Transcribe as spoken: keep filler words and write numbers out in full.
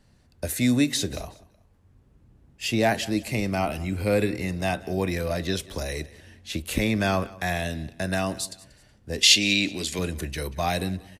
a few weeks ago. She actually came out, and you heard it in that audio I just played. She came out and announced that she was voting for Joe Biden